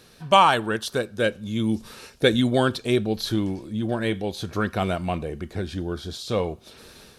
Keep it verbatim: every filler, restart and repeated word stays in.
by, Rich, that, that you that you weren't able to you weren't able to drink on that Monday because you were just so